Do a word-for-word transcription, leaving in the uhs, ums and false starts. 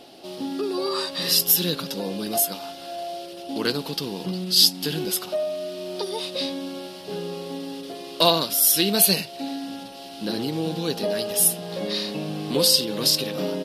う。失礼かとは思いますが、俺のことを知ってるんですか？ああ、すいません。何も覚えてないんです。もしよろしければ